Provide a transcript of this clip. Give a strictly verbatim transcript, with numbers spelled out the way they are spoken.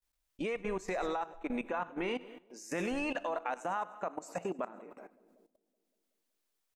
ये भी उसे अल्लाह की निगाह में जलील और अजाब का मुस्तहिक बना देता है।